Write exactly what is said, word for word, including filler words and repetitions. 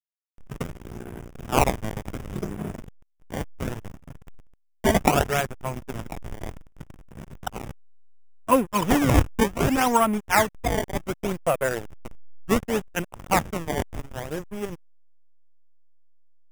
Oh, oh, here we are. So now we're on the outside of the theme club area. This is an awesome